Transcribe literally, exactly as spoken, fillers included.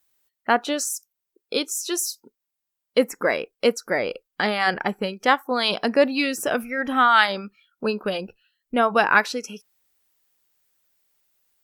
that just, it's just, it's great. It's great. And I think definitely a good use of your time. Wink, wink. No, but actually take